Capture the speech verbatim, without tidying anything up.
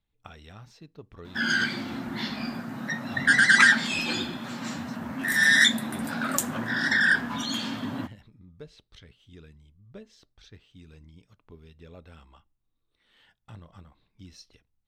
A já si to pro jistotu bez přechýlení, bez přechýlení, odpověděla dáma. Ano, ano, jistě.